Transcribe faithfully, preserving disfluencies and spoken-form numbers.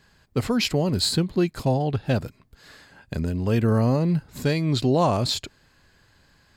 The first one is simply called Heaven, and then later on, Things Lost,